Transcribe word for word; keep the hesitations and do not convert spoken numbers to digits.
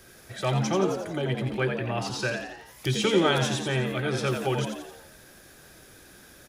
So I'm trying to maybe complete the master set, because Chili Rain has just been, like as I said before, just